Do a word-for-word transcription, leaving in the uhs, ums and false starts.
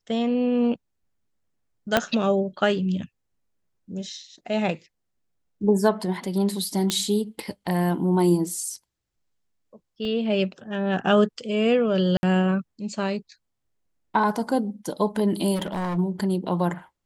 إنسان ضخم أو قيم يعني، مش أي حاجة. بالظبط، محتاجين فستان شيك آه مميز. اوكي، هيبقى out air ولا inside؟ اعتقد open air، اه ممكن يبقى بره.